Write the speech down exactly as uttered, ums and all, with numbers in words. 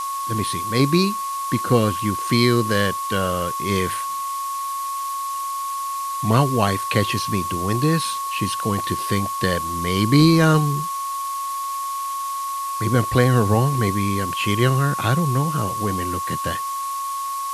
let me see, maybe because you feel that uh, if my wife catches me doing this, she's going to think that maybe I'm, maybe I'm playing her wrong. Maybe I'm cheating on her. I don't know how women look at that.